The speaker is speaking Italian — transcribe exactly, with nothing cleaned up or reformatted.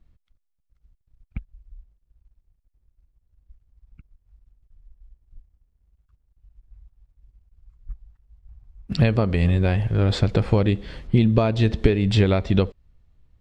E eh, va bene, dai, allora salta fuori il budget per i gelati dopo.